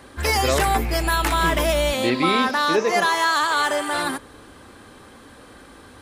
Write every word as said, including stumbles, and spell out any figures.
baby